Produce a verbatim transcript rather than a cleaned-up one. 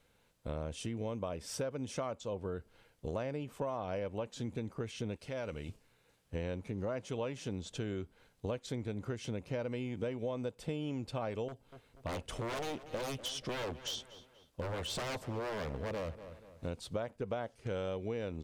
Uh, she won by seven shots over Lanny Fry of Lexington Christian Academy. And congratulations to Lexington Christian Academy. They won the team title by twenty-eight strokes over South Warren. What a, that's back-to-back uh, wins.